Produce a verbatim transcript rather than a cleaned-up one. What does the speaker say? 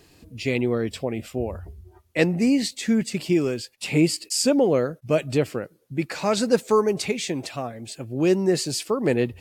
January twenty-fourth. And these two tequilas taste similar but different. Because of the fermentation times of when this is fermented,